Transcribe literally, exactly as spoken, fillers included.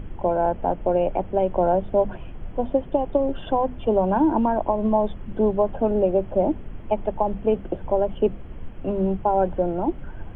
করা, তারপরে অ্যাপ্লাই করা। সো প্রসেসটা এত শর্ট ছিল না, আমার অলমোস্ট দু বছর লেগেছে একটা কমপ্লিট স্কলারশিপ পাওয়ার জন্য।